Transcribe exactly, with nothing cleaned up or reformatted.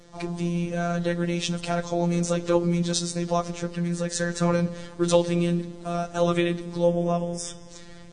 The uh, degradation of catecholamines like dopamine, just as they block the tryptamines like serotonin, resulting in uh, elevated global levels.